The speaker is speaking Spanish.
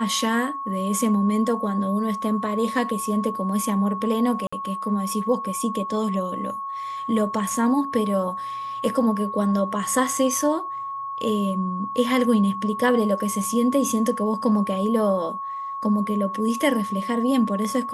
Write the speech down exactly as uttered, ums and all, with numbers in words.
allá de ese momento cuando uno está en pareja que siente como ese amor pleno, que, que es como decís vos, que sí, que todos lo, lo, lo pasamos, pero es como que cuando pasás eso, eh, es algo inexplicable lo que se siente y siento que vos como que ahí lo, como que lo pudiste reflejar bien, por eso es